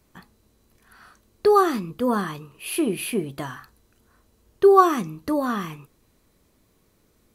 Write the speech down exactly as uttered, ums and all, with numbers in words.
断断续续的，断断